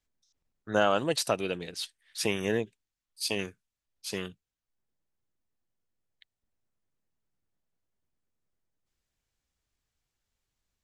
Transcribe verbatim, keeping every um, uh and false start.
Não, era uma ditadura mesmo. Sim, ele. Sim, sim.